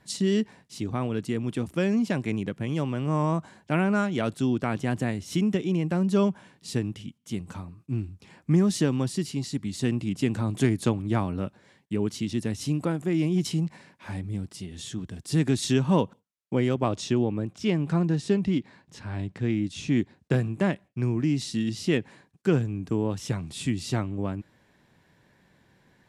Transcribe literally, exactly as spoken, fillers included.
吃。喜欢我的节目就分享给你的朋友们哦。当然啦，也要祝大家在新的一年当中身体健康。嗯，没有什么事情是比身体健康最重要了，尤其是在新冠肺炎疫情还没有结束的这个时候，唯有保持我们健康的身体，才可以去等待、努力实现更多想去想玩。